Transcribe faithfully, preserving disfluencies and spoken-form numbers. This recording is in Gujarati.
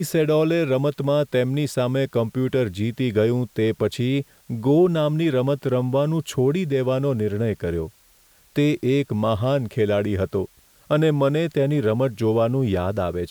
સેડોલે રમતમાં તેમની સામે કોમ્પ્યુટર જીતી ગયું તે પછી "ગો" નામની રમત રમવાનું છોડી દેવાનો નિર્ણય કર્યો. તે એક મહાન ખેલાડી હતો અને મને તેની રમત જોવાનું યાદ આવે છે.